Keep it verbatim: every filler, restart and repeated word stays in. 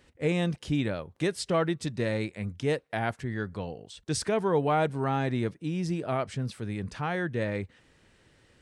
and keto. Get started today and get after your goals. Discover a wide variety of easy options for the entire day.